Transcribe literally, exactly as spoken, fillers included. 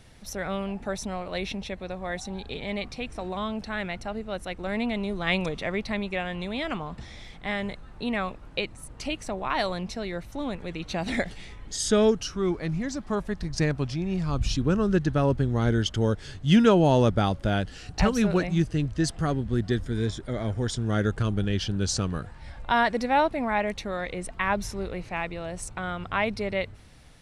It's their own personal relationship with a horse, and, and it takes a long time. I tell people it's like learning a new language every time you get on a new animal. And, you know, it takes a while until you're fluent with each other. So true. And here's a perfect example. Jeannie Hobbs, she went on the Developing Riders Tour. You know all about that. Tell Absolutely. me what you think this probably did for this uh, horse and rider combination this summer. Uh, the Developing Rider Tour is absolutely fabulous. Um, I did it